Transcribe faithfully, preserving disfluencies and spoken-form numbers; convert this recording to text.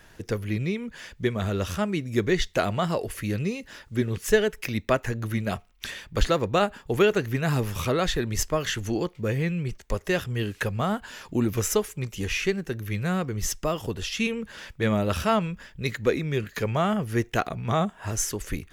תבלינים במהלכה מתגבש טעמה האופייני ונוצרת קליפת הגבינה. בשלב הבא עוברת הגבינה הבחלה של מספר שבועות בהן מתפתח מרקמה, ולבסוף מתיישנת הגבינה במספר חודשים, במהלכם נקבעים מרקמה וטעמה הסופי.